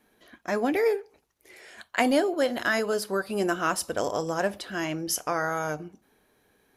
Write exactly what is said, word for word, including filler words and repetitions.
I wonder, I know when I was working in the hospital, a lot of times our um,